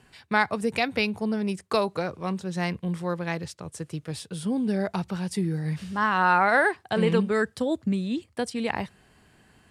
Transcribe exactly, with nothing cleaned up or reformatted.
Maar op de camping konden we niet koken, want we zijn onvoorbereide stadse types zonder apparatuur. Maar a little bird told me dat jullie eigenlijk